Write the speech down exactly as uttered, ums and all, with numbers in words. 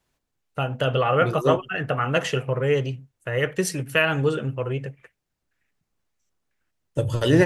فانت بالعربيه الكهرباء بالظبط. لا، انت ما عندكش الحريه دي، فهي بتسلب فعلا جزء من حريتك. طب خليني